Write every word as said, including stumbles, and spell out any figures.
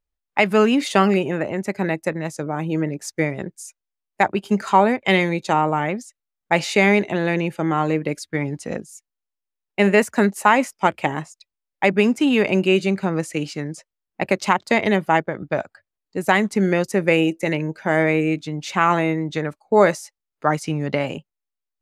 I believe strongly in the interconnectedness of our human experience, that we can color and enrich our lives by sharing and learning from our lived experiences. In this concise podcast, I bring to you engaging conversations like a chapter in a vibrant book, designed to motivate and encourage and challenge and, of course, brighten your day.